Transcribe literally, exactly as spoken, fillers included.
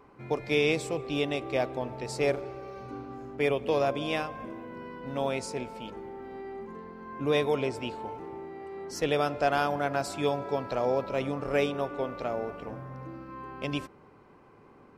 porque eso tiene que acontecer, pero todavía no es el fin. Luego les dijo: se levantará una nación contra otra y un reino contra otro. En